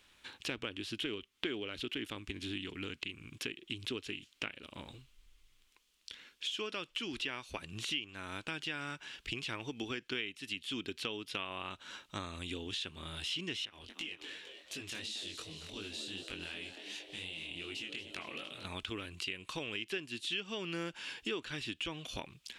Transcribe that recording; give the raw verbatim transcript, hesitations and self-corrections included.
再不然就是最有对我来说最方便的就是有乐町这银座这一带了哦。说到住家环境啊，大家平常会不会对自己住的周遭啊，呃、有什么新的小店正在施工，或者是本来诶有一些店倒了，然后突然间空了一阵子之后呢，又开始装潢，